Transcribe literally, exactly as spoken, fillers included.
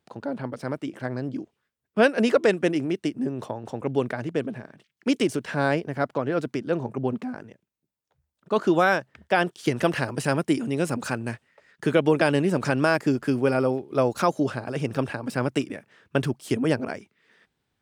ของการทำประชามติครั้งนั้นอยู่เพราะฉะนั้นอันนี้ก็เป็นเป็นอีกมิติหนึ่งของของกระบวนการที่เป็นปัญหามิติสุดท้ายนะครับก่อนที่เราจะปิดเรื่องของกระบวนการเนี่ยก็คือว่าการเขียนคำถามประชามติอันนี้ก็สำคัญนะคือกระบวนการนึงที่สำคัญมากคือคือเวลาเราเราเข้าคูหาและเห็นคำถามประชามติเนี่ยมันถูกเขียนว่าอย่างไร